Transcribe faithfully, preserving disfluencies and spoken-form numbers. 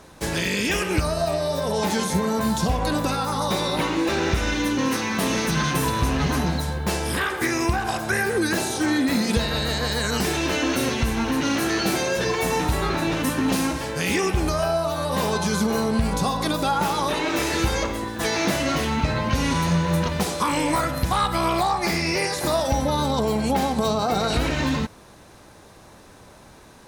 You know just what I'm talking about. Have you ever been mistreated? You know just what I'm talking about. I worked for the long years for one woman.